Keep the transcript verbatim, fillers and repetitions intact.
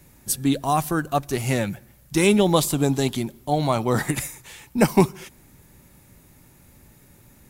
be offered up to him, Daniel must have been thinking, oh my word, no.